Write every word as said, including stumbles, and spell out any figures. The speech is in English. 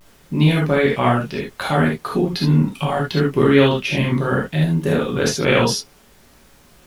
Nearby are the Carrickcoulton Arthur Burial Chamber and the West Wales